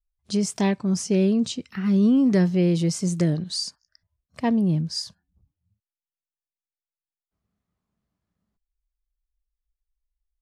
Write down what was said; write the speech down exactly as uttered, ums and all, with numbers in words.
de estar consciente, ainda vejo esses danos. Caminhemos.